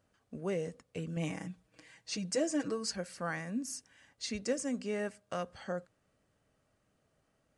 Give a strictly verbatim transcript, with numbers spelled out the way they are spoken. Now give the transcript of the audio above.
with a man. She doesn't lose her friends. She doesn't give up her